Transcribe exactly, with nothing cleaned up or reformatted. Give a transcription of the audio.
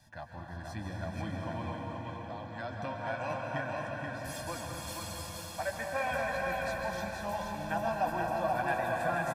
Porque el silla era muy cómodo, estaba muy alto, bueno, para empezar, el Expósito nada la ha vuelto a ganar en Francia.